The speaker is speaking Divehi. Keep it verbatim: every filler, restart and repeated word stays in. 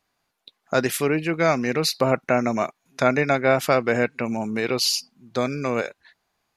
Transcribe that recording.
އަދި ފުރިޖުގައި މިރުސް ބަހައްޓާނަމަ ތަނޑި ނަގާފައި ބެހެއްޓުމުން މިރުސް ދޮން ނުވެ